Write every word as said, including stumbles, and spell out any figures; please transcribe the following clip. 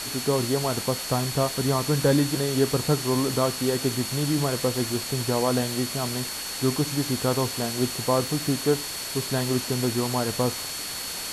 चुका है और ये हमारे पास टाइम था। और यहाँ पे इंटेलिजेंस ने ये परफेक्ट रोल अदा किया है कि जितनी भी हमारे पास एग्जिस्टिंग जावा लैंग्वेज से हमने जो कुछ भी सीखा था उस लैंग्वेज के पावरफुल फीचर्स उस लैंग्वेज के अंदर जो हमारे पास